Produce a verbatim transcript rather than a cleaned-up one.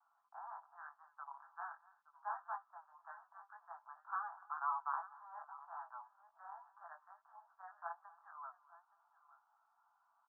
And irresistible dessert. Start by saving thirty-two percent with Prime on all body care and candles. Then get a fifteen cent bus of tulips.